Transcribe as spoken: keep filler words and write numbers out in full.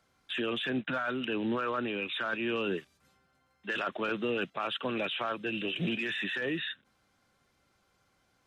central de un nuevo aniversario de, del acuerdo de paz con las FARC del dos mil dieciséis.